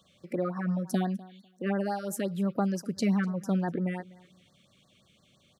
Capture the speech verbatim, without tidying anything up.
creo Hamilton. La verdad, o sea, yo cuando escuché Hamilton la primera